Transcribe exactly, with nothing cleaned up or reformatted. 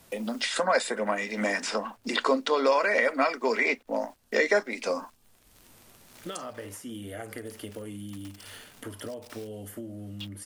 e non ci sono esseri umani di mezzo. Il controllore è un algoritmo, hai capito? No, vabbè, sì, anche perché poi purtroppo fu un